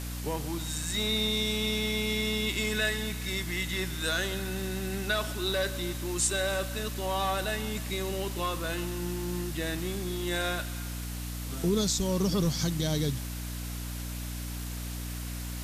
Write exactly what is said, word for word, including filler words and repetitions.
وهزي إليك بجذع النخلة تساقط عليك رطبا جنيا. una soo ruxruux xaggaaga